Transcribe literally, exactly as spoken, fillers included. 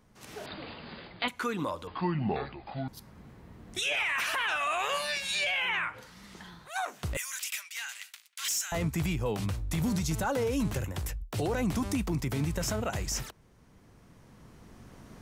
Ecco il modo. Ecco il modo. Yeah! Oh, yeah! È ora di cambiare. Passa a M T V Home, tivù digitale e internet. Ora in tutti i punti vendita Sunrise.